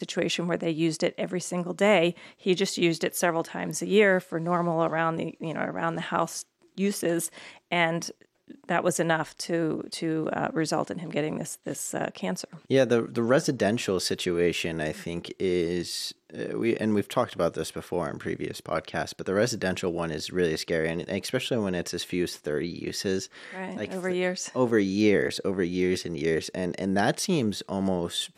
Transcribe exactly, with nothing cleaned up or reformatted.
situation where they used it every single day. He just used it several times a year for normal around the, you know, around the house uses, and that was enough to to uh, result in him getting this this uh, cancer. Yeah, the the residential situation, I think, is uh, we and we've talked about this before in previous podcasts, but the residential one is really scary, and especially when it's as few as thirty uses, right? Like over years, over years, over years and years, and and that seems almost